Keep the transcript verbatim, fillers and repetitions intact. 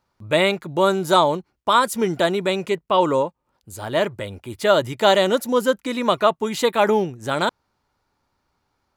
Bank बंद जावन पांच मिनटांनी बँकेंत पावलों, जाल्यार बँकेच्या अधिकाऱ्यानच मजत केली म्हाका पयशे काडूंक, जाणा.